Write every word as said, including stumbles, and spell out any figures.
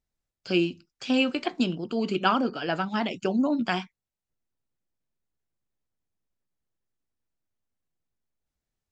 Thì theo cái cách nhìn của tui thì đó được gọi là văn hóa đại chúng, đúng hông ta?